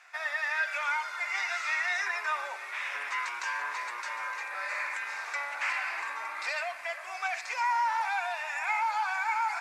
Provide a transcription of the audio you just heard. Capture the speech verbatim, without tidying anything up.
Quiero que tú me quieras.